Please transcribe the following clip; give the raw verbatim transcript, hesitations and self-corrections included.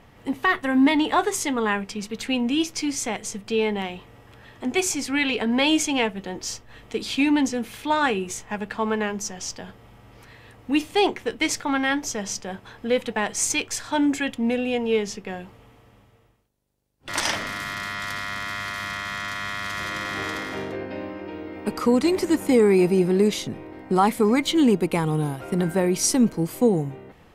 In fact, there are many other similarities between these two sets of D N A, and this is really amazing evidence that humans and flies have a common ancestor. We think that this common ancestor lived about six hundred million years ago. According to the theory of evolution, life originally began on Earth in a very simple form.